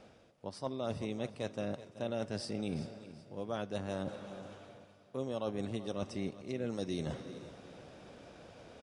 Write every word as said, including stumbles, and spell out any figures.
وصلى في مكة ثلاث سنين، وبعدها أمر بالهجرة إلى المدينة.